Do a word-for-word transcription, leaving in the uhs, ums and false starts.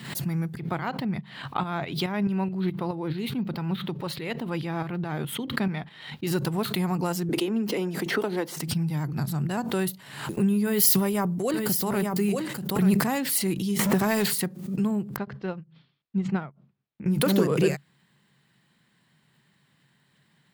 с моими препаратами, а я не могу жить половой жизнью, потому что после этого я рыдаю сутками из-за того, что я могла забеременеть, а я не хочу рожать с таким диагнозом, да, то есть у нее есть своя боль, есть которой своя ты боль, которой... проникаешься и стараешься, ну, как-то, не знаю, не то, ну, что...